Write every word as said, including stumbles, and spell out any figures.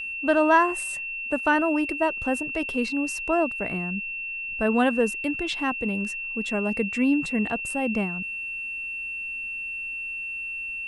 But alas, the final week of that pleasant vacation was spoiled for Anne by one of those impish happenings which are like a dream turned upside down.